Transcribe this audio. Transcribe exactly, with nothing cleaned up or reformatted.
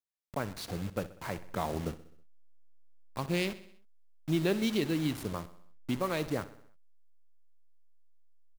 换成本太高了。OK， 你能理解这意思吗？比方来讲，